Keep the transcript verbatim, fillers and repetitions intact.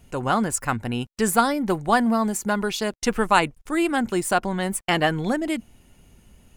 The Wellness Company designed the One Wellness membership to provide free monthly supplements and unlimited